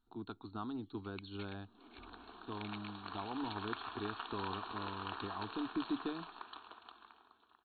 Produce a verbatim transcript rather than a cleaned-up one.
takú, takú znamenitú vec, že som dal mnoho väčší priestor uh, tej autenticite